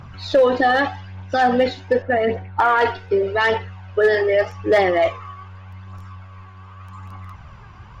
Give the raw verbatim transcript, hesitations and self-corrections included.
Shorter, some mention the phrase "arc" in rank within its lyrics.